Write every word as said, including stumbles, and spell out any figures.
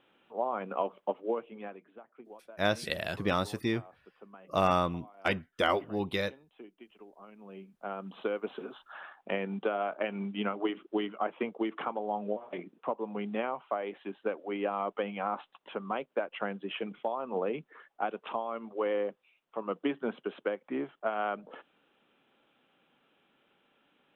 line of, of working out exactly what that S, yeah. to be honest with you, um, I doubt we'll get to digital only um, services, and uh, and you know we've we've I think we've come a long way. The problem we now face is that we are being asked to make that transition finally at a time where, from a business perspective, um,